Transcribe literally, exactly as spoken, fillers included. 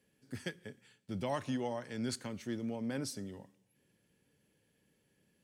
The darker you are in this country, the more menacing you are.